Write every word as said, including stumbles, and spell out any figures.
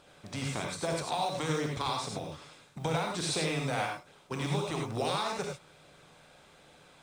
defense. That's all very possible. But I'm just saying that when you look at why the